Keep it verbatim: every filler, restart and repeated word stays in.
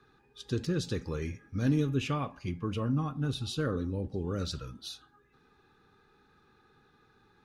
Statistically, many of the shopkeepers are not necessarily local residents.